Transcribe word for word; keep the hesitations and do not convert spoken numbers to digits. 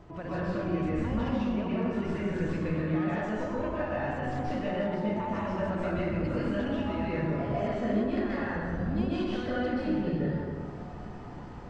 Para as famílias mais de mil novecentos e cinquenta casas contratadas tiveram metade do orçamento em dois anos de governo. Essa é a minha casa, minha história de vida.